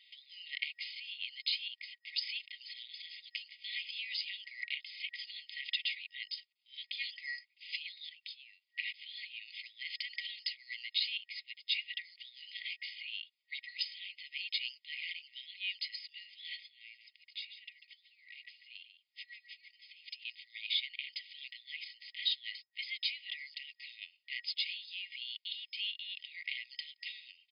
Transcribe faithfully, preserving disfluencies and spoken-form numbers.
Fallen X C in the cheeks perceive themselves as looking five years younger at six months after treatment. Look younger, feel like you. Add volume for lift and contour in the cheeks with Juvederm Voluma X C. Reverse signs of aging by adding volume to smooth laugh lines with Juvederm Voluma X C. For important safety information and to find a licensed specialist, visit Juvederm dot com. That's J U V E D E R M dot com.